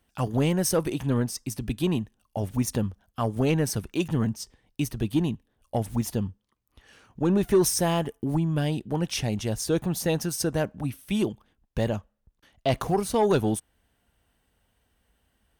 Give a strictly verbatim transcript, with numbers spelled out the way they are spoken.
Awareness of ignorance is the beginning of wisdom. Awareness of ignorance is the beginning of wisdom. When we feel sad, we may want to change our circumstances so that we feel better. Our cortisol levels